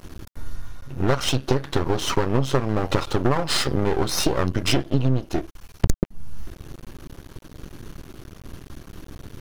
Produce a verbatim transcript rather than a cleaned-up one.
L'architecte reçoit non seulement carte blanche, mais aussi un budget illimité.